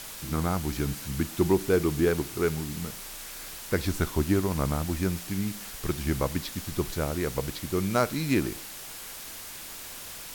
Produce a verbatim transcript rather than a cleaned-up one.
na náboženství, byť to bylo v té době, o které mluvíme. Takže se chodilo na náboženství, protože babičky si to přáli a babičky to nařídili.